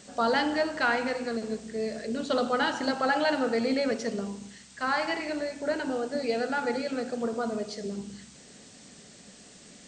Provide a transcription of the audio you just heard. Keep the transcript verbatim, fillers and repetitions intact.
பழங்கள், காய்கறிகளுக்கு இன்னும் சொல்லப்போனா சில பழங்கள நம்ம வெளியிலே வச்சிடலாம். காய்கறிகளை கூட நம்ம வந்து எதெல்லாம் வெளியில் வைக்க முடியுமோ அத வச்சிடலாம்.